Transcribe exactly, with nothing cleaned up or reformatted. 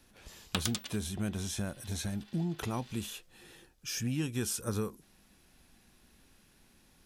Das sind, das, ich meine, das ist ja, das ist ein unglaublich schwieriges, also